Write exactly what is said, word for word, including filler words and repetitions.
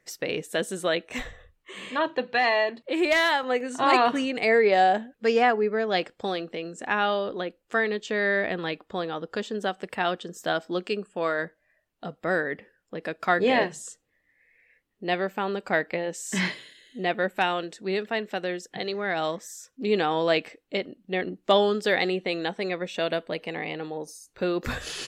space. This is like not the bed. Yeah, I'm like, this is oh. my clean area. But yeah, we were like pulling things out, like furniture, and like pulling all the cushions off the couch and stuff, looking for a bird, like a carcass. Yes. Never found the carcass. Never found, we didn't find feathers anywhere else. You know, like it, bones or anything. Nothing ever showed up like in our animals' poop.